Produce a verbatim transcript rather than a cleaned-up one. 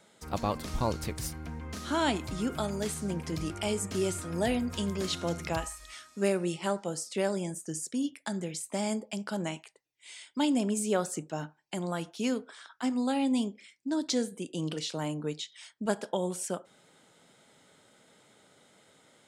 about politics. Hi, you are listening to the S B S Learn English podcast, where we help Australians to speak, understand and connect. My name is Josipa, and like you, I'm learning not just the English language, but also